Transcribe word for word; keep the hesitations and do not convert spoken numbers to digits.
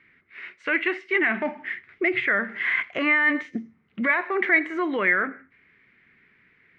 So just, you know, make sure. And Rathbone trains as a lawyer.